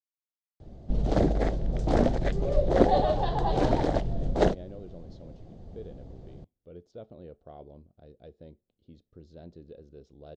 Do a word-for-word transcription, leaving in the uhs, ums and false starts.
I know there's only so much you can fit in a movie, but it's definitely a problem. I, I think he's presented as this legend.